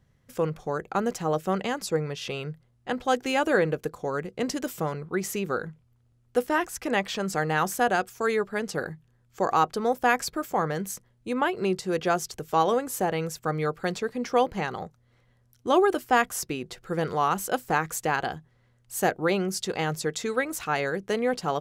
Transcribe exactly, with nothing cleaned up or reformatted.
phone port on the telephone answering machine and plug the other end of the cord into the phone receiver. The fax connections are now set up for your printer. For optimal fax performance, you might need to adjust the following settings from your printer control panel. Lower the fax speed to prevent loss of fax data. Set rings to answer two rings higher than your telephone